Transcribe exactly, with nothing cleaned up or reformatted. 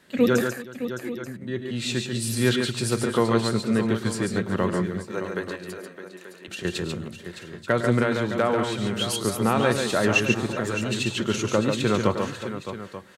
Trud, ja, ja, trud, trud, trud. Jakiś, jakiś zwierz chce cię zaatakować, no to najpierw jest jednak wrogiem, zanim będzie przyjacielem. W każdym razie udało się mi wszystko znaleźć, a już kiedy pokazaliście, czego szukaliście, no to